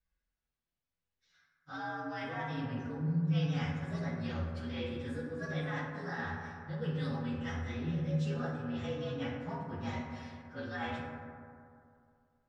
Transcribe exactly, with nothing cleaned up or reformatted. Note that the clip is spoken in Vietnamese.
Ờ, Ngoài ra thì mình cũng nghe nhạc rất là nhiều, chủ đề thì thực sự cũng rất đa dạng, tức là nếu bình thường mà mình cảm thấy dễ chịu á, thì mình hay nghe nhạc pop của Nhật, còn lại